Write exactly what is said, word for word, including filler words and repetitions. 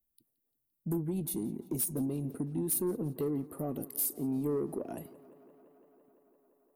The region is the main producer of dairy products in Uruguay.